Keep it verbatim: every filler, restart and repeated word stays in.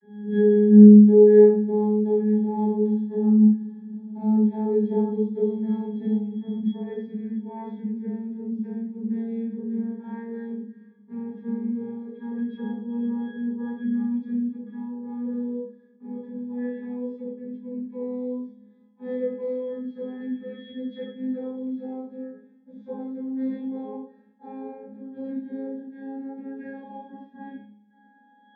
Galveston Mountain, from Tri-Cities, Washington, from San Clemente to Merritt Island, uh, from the Calvary Chapel up in the Rocky Mountains of Colorado, uh, to the White House up in Twin Falls, Idaho. And so I encourage you to check these albums out. They're, the songs are really well, uh, they're really good, and uh, they're available for free.